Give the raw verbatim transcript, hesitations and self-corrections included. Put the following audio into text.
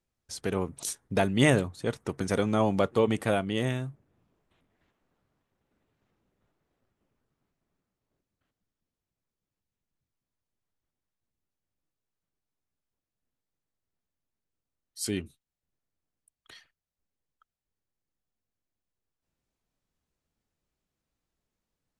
Pero da el miedo, ¿cierto? Pensar en una bomba atómica da miedo. Sí,